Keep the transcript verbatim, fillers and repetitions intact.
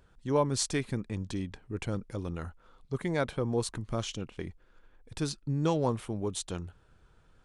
"You are mistaken indeed," returned Elinor, looking at her most compassionately. "It is no one from Woodstones."